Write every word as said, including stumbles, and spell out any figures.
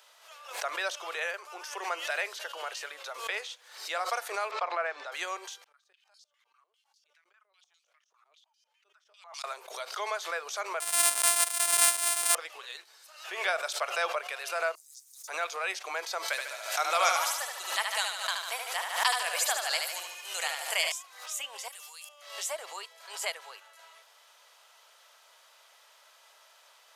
També descobrirem uns formenterencs que comercialitzen peix i a la part final parlarem d'avions, receptes i també relacions personals. Tot això de l'Alja d'en Cugat Comas, l'Edu Sant Martí Collell. Vinga, desperteu perquè des d'ara els horaris comencen peta. Endavant! Contacta amb Penta a través del telèfon noranta-tres cinc zero vuit zero vuit zero vuit.